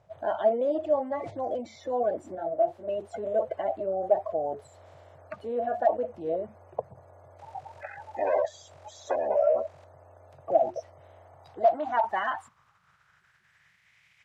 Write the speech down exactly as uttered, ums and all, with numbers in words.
Uh, I need your national insurance number for me to look at your records. Do you have that with you? Yes, somewhere. Great. Let me have that.